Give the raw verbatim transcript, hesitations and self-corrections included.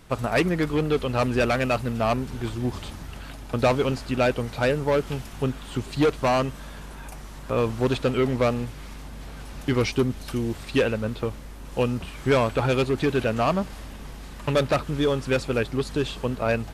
eine eigene gegründet und haben sehr lange nach einem Namen gesucht. Und da wir uns die Leitung teilen wollten und zu viert waren, äh, wurde ich dann irgendwann überstimmt zu vier Elemente. Und ja, daher resultierte der Name. Und dann dachten wir uns, wäre es vielleicht lustig und ein